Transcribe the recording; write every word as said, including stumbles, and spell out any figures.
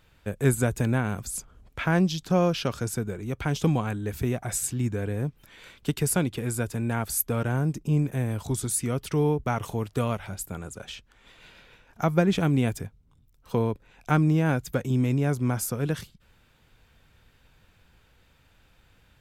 عزت نفس پنج تا شاخصه داره یا پنج تا مؤلفه اصلی داره که کسانی که عزت نفس دارند این خصوصیات رو برخوردار هستن ازش. اولیش امنیته. خب امنیت و ایمنی از مسائل خ...